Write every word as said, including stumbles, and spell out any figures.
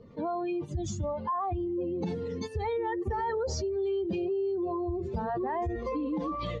头一次说爱你，虽然在我心里你无法代替。